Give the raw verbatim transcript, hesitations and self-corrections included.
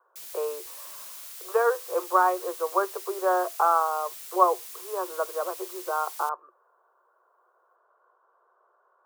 a nurse, and Brian is a worship leader. Um, well, he has another job. I think he's a um,